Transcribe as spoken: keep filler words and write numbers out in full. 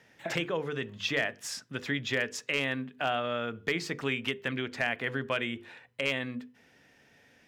take over the jets, the three jets, and uh, basically get them to attack everybody. And